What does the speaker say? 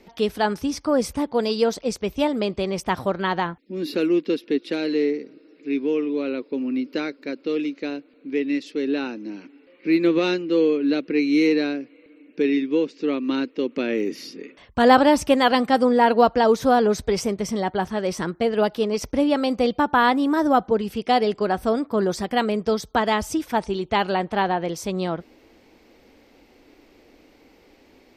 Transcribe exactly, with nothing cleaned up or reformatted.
que Francisco está con ellos especialmente en esta jornada. Un saludo especial rivolgo a la comunidad católica venezuelana, rinnovando la preghiera per il vostro amato paese. Palabras que han arrancado un largo aplauso a los presentes en la plaza de San Pedro, a quienes previamente el Papa ha animado a purificar el corazón con los sacramentos para así facilitar la entrada del Señor.